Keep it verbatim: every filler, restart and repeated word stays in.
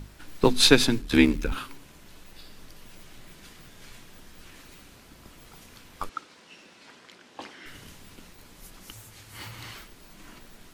tot zesentwintig.